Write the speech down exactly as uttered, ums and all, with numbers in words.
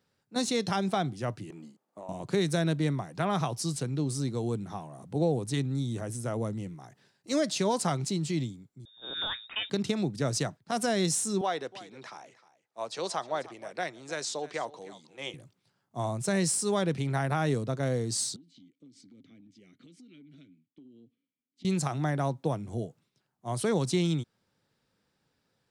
那些摊贩比较便宜哦，可以在那边买。当然好吃程度是一个问号啦，不过我建议还是在外面买，因为球场进去里跟天母比较像，它在室外的平台哦，球场外的平台，但已经在售票口以内了哦，在室外的平台，它有大概十几、二十个摊家，可是人很多，经常卖到断货啊，所以我建议你